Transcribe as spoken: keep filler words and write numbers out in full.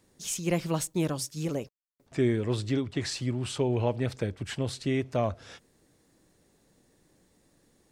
sýrech vlastní rozdíly? Ty rozdíly u těch sýrů jsou hlavně v té tučnosti. Ta